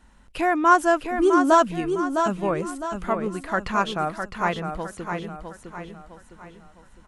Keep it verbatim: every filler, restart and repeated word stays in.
Karamazov, we love you. We love a voice, a probably Kartashev's tight impulsively.